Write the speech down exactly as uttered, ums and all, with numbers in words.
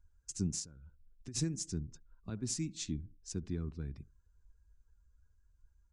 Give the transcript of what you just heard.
instant, sir. This instant, I beseech you, said the old lady.